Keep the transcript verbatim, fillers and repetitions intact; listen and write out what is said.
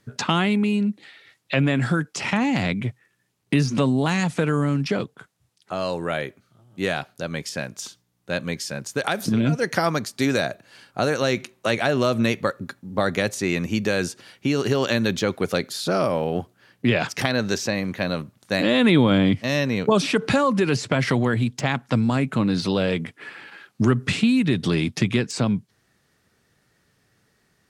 timing, and then her tag is the laugh at her own joke. Oh, right. Yeah, that makes sense. That makes sense. I've seen mm-hmm. other comics do that. Other like like I love Nate Bar- Bargatze, and he does he'll he'll end a joke with like so. Yeah, it's kind of the same kind of thing. Anyway, anyway. Well, Chappelle did a special where he tapped the mic on his leg repeatedly to get some